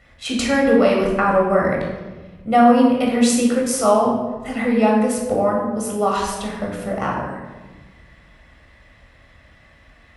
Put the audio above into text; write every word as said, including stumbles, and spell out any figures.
She turned away without a word, knowing in her secret soul that her youngest born was lost to her forever.